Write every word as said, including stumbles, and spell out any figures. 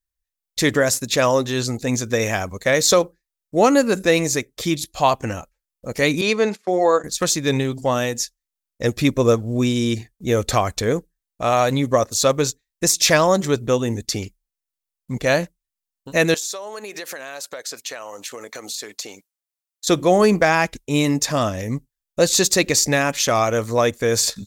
to address the challenges and things that they have. Okay. So one of the things that keeps popping up, okay, even for especially the new clients and people that we, you know, talk to, uh, and you brought this up, is this challenge with building the team. Okay. And there's so many different aspects of challenge when it comes to a team. So going back in time, let's just take a snapshot of like this